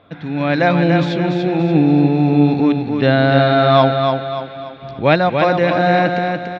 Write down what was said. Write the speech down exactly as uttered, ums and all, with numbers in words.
وله سوء الدار ولقد آت